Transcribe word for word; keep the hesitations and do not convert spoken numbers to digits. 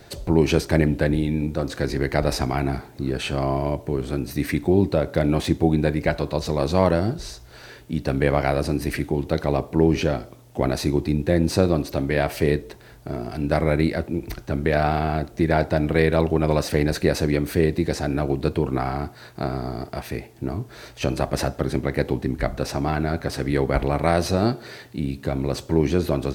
Pluges que anem tenint doncs, quasi bé cada setmana i això doncs, ens dificulta que no s'hi puguin dedicar totes les hores i també a vegades ens dificulta que la pluja, quan ha sigut intensa, doncs, també ha fet eh, endarrerir, també ha tirat enrere alguna de les feines que ja s'havien fet i que s'han hagut de tornar eh, a fer. No? Això ens ha passat, per exemple, aquest últim cap de setmana, que s'havia obert la rasa i que amb les pluges doncs,